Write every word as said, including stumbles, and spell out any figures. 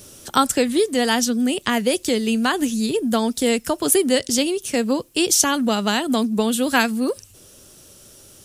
Entrevue de la journée avec les Madriers, donc euh, composée de Jérémy Creveau et Charles Boisvert. Donc bonjour à vous.